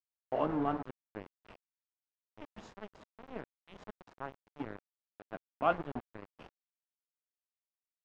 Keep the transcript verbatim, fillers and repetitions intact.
on London Bridge. It's like here, it's like here, London Bridge.